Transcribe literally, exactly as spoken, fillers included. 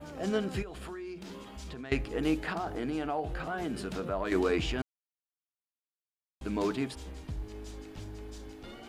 And then feel free to make any, any and all kinds of evaluations, the motives.